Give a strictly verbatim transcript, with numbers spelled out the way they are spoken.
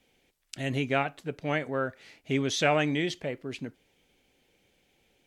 And he got to the point where he was selling newspapers.